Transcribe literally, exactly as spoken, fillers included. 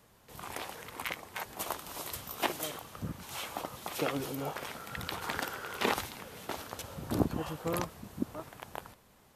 Got it enough.